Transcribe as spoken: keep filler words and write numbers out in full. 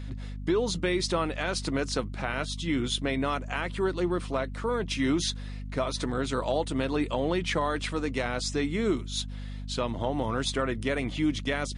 Bills based on estimates of past use may not accurately reflect current use. Customers are ultimately only charged for the gas they use. Some homeowners started getting huge gas